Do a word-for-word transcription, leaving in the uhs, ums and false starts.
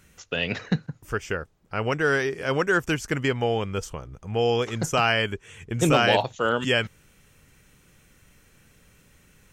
thing. For sure. I wonder. I wonder if there's going to be a mole in this one. A mole inside inside in the law firm. Yeah.